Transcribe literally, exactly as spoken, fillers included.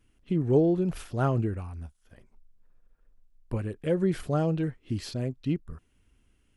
He rolled and floundered on the thing. But at every flounder he sank deeper.